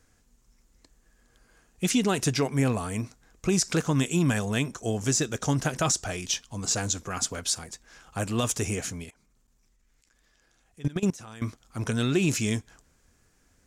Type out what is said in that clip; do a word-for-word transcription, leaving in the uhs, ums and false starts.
If you'd like to drop me a line, please click on the email link or visit the Contact Us page on the Sounds of Brass website. I'd love to hear from you. In the meantime, I'm going to leave you